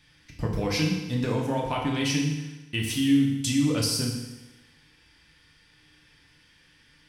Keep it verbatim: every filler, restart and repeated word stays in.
proportion in the overall population. If you do a sim-